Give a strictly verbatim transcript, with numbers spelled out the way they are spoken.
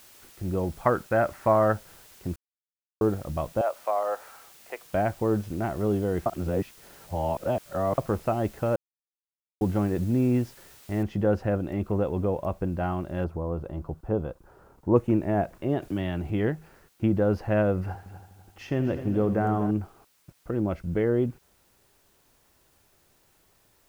can go apart that far, can forward about that far, kick backwards, not really very optimization. That upper thigh cut, full jointed knees, and she does have an ankle that will go up and down as well as ankle pivot. Looking at Ant-Man here, he does have chin that can go down pretty much buried.